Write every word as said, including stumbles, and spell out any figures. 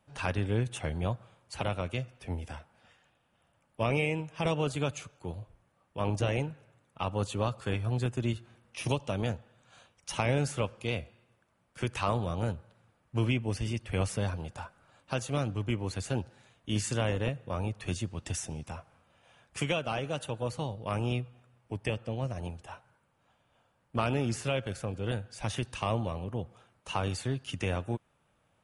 다리를 절며 살아가게 됩니다. 왕인 할아버지가 죽고 왕자인 아버지와 그의 형제들이 죽었다면 자연스럽게 그 다음 왕은 무비보셋이 되었어야 합니다. 하지만 무비보셋은 이스라엘의 왕이 되지 못했습니다. 그가 나이가 적어서 왕이 못 되었던 건 아닙니다. 많은 이스라엘 백성들은 사실 다음 왕으로 다윗을 기대하고